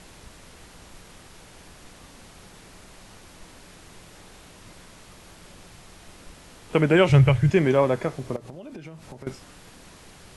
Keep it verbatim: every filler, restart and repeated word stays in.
Putain, mais d'ailleurs, je viens de percuter, mais là, la carte, on peut la commander déjà, en fait.